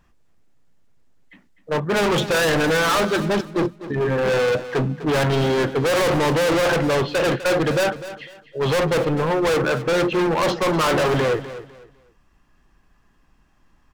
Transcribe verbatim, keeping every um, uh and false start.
ربنا المستعان. انا عاوزك بس يعني تجرب موضوع الواحد لو صحي الفجر ده وظبط ان هو يبقى بداية يومه اصلا مع الاولاد.